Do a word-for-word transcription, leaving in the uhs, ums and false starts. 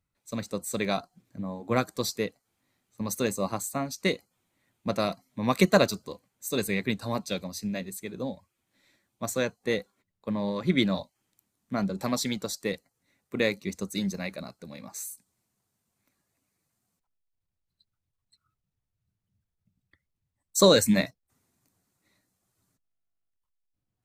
その一つ、それが、あの、娯楽として、そのストレスを発散して、また、まあ、負けたらちょっとストレスが逆に溜まっちゃうかもしれないですけれども、まあそうやって、この日々の、なんだろう、楽しみとして、プロ野球一ついいんじゃないかなって思います。そうですね。